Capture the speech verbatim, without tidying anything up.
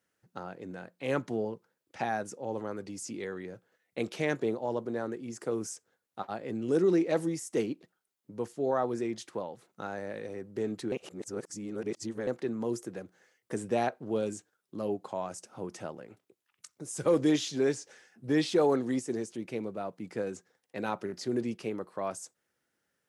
uh, in the ample paths all around the D C area, and camping all up and down the East Coast uh, in literally every state before I was age twelve. I, I had been to, so you know, they camped in most of them because that was low cost hoteling. So this this this show in recent history came about because an opportunity came across